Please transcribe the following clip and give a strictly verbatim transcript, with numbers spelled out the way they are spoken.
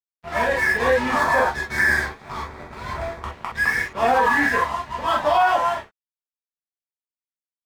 Evet, evet, Yusuf. Doyle, use it. Come on, Doyle!